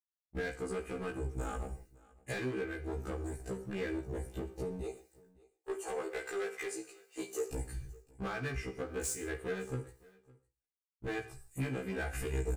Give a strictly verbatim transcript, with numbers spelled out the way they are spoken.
mert az atya nagyobb nálam. Előre megmondtam nektek, mielőtt megtörténnék, hogyha majd bekövetkezik, higgyetek. Már nem sokat beszélek veletek, mert jön a világ fejedelme.